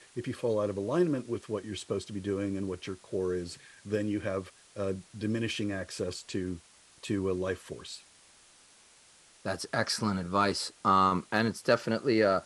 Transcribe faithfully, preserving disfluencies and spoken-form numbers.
If you fall out of alignment with what you're supposed to be doing and what your core is, then you have uh, diminishing access to, to a life force. That's excellent advice. Um, and it's definitely a,